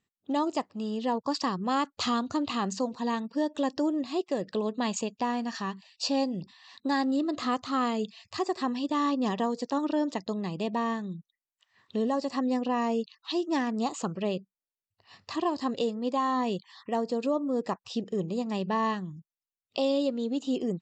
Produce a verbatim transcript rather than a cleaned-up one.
นอกจากนี้เราก็สามารถถามคำถามทรงพลังเพื่อกระตุ้นให้เกิด growth mindset ได้นะคะเช่นงานนี้มันท้าทายถ้าจะทำให้ได้เนี่ยเราจะต้องเริ่มจากตรงไหนได้บ้างหรือเราจะทำอย่างไรให้งานเนี้ยสำเร็จถ้าเราทำเองไม่ได้เราจะร่วมมือกับทีมอื่นได้ยังไงบ้างเอยังมีวิธีอื่น